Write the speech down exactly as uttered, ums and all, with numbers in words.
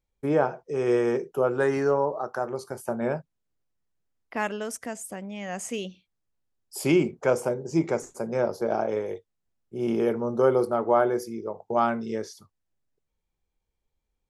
Fía, eh, ¿tú has leído a Carlos Castaneda? Carlos Castañeda, sí. Sí, Casta- sí, Castañeda, o sea, eh, y El mundo de los nahuales y Don Juan y esto.